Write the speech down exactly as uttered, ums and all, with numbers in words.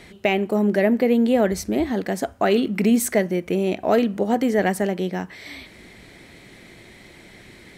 Pan को हम गरम करेंगे और इसमें हल्का सा ऑयल ग्रीस कर देते हैं। ऑयल बहुत ही ज़रा सा लगेगा।